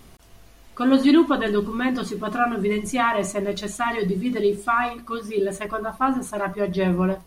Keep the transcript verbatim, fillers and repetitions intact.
Con lo sviluppo del documento si potranno evidenziare e se necessario dividere i file così la seconda fase sarà più agevole.